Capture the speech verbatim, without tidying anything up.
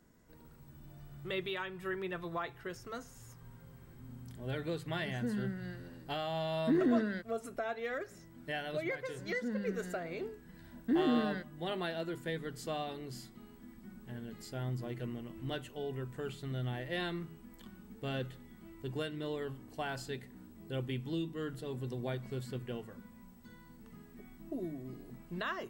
Maybe I'm dreaming of a white Christmas. Well, there goes my answer. um, Wasn't that yours? Yeah, that was well, yours, yours could be the same. Um, one of my other favorite songs, and it sounds like I'm a much older person than I am, but the Glenn Miller classic, There'll Be Bluebirds Over the White Cliffs of Dover. Ooh, nice.